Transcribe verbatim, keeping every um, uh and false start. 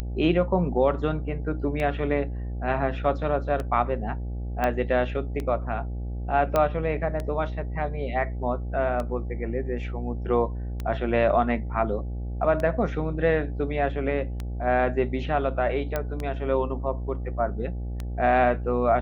এইরকম গর্জন কিন্তু তুমি আসলে আহ সচরাচর পাবে না। আ যেটা সত্যি কথা। আ তো আসলে এখানে তোমার সাথে আমি একমত আ বলতে গেলে যে সমুদ্র আসলে অনেক ভালো। আবার দেখো সমুদ্রের তুমি আসলে আ যে বিশালতা এইটাও তুমি আসলে অনুভব করতে পারবে। আ তো আস